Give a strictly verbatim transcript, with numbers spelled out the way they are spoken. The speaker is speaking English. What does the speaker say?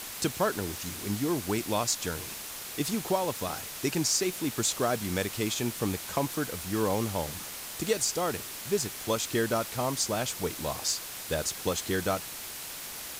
to partner with you in your weight loss journey. If you qualify, they can safely prescribe you medication from the comfort of your own home. To get started, visit plushcare.com slash weight loss. That's plushcare dot com.